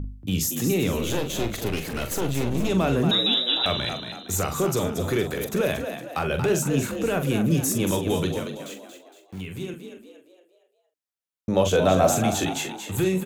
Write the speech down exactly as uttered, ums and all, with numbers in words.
Istnieją rzeczy, których na co dzień niemal nie mamy. Zachodzą ukryte w tle, ale bez nich prawie nic nie mogłoby działać. Niewiele może na nas liczyć. Wy